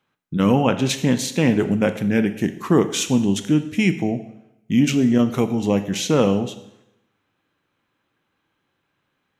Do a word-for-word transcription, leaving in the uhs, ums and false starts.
No, I just can't stand it when that Connecticut crook swindles good people, usually young couples like yourselves.